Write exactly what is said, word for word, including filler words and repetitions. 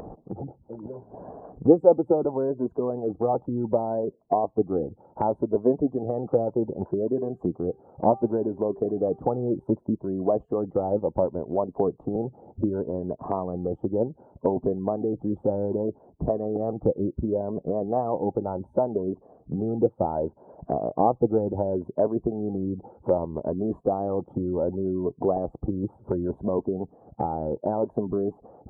This episode of Where Is This Going is brought to you by Off the Grid, house of the vintage and handcrafted and created in secret. Off the Grid is located at twenty-eight sixty-three West Shore Drive, apartment one fourteen, here in Holland, Michigan. Open Monday through Saturday, ten a.m. to eight p.m., and now open on Sundays, noon to five. Uh, Off the Grid has everything you need, from a new style to a new glass piece for your smoking. Uh, Alex and Bruce